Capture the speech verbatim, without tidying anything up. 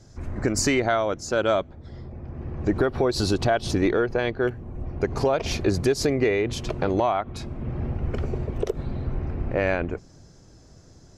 You can see how it's set up. The grip hoist is attached to the earth anchor. The clutch is disengaged and locked. And